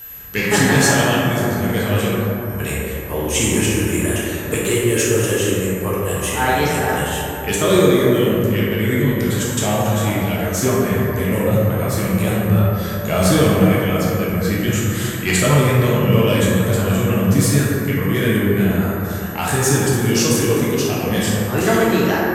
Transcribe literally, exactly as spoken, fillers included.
Pero si te salgan, dices, no, que se va a ser. Hombre, o si no estuvieras, pequeñas cosas sin importancia. Ahí está. Estaba yo leyendo el periódico, entonces escuchábamos así la canción de, de Lola, la canción que anda, que ha sido una declaración de principios, y estaba leyendo Lola y su casa más una noticia que proviene de una agencia de estudios sociológicos japonesa.